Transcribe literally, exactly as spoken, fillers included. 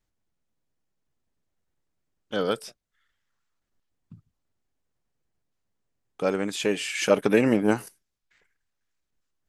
Evet. Galiba şey şarkı değil miydi ya?